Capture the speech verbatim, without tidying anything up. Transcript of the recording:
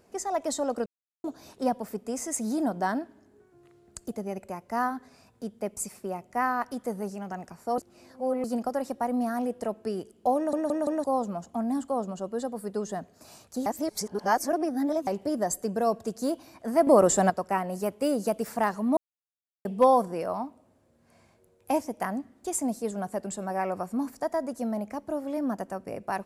αλλά και σε ολόκληρο τον κόσμο, οι αποφοιτήσεις γίνονταν είτε διαδικτυακά, είτε ψηφιακά, είτε δεν γίνονταν καθόλου. Ο γενικότερα είχε πάρει μια άλλη τροπή. Όλο, όλο, όλο, όλο ο κόσμος, ο νέος κόσμος, ο οποίος αποφοιτούσε και η θύψη του Τάτσορ ήταν ελπίδα στην προοπτική, δεν μπορούσε να το κάνει. Γιατί, γιατί φραγμό εμπόδιο έθεταν και συνεχίζουν να θέτουν σε μεγάλο βαθμό αυτά τα αντικειμενικά προβλήματα τα οποία υπάρχουν.